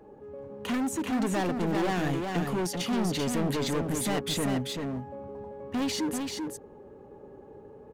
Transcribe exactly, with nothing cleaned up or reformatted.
Cancer can develop in the eye and cause changes in visual perception. Patients